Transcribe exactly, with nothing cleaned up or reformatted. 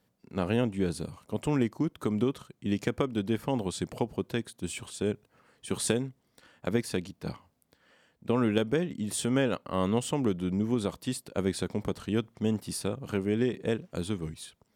n'a rien du hasard. Quand on l'écoute, comme d'autres, il est capable de défendre ses propres textes sur scène, sur scène avec sa guitare. Dans le label, il se mêle à un ensemble de nouveaux artistes avec sa compatriote Mentissa, révélée, elle, à The Voice.